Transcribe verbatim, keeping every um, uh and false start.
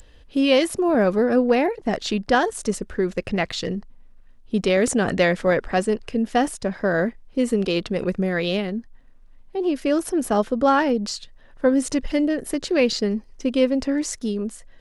He is, moreover, aware that she does disapprove the connection. He dares not, therefore, at present confess to her his engagement with Marianne, and he feels himself obliged, from his dependent situation, to give into her schemes,